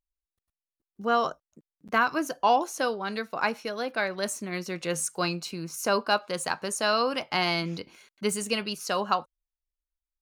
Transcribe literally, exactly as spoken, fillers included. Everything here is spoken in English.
Well, that was also wonderful. I feel like our listeners are just going to soak up this episode, and this is gonna be so help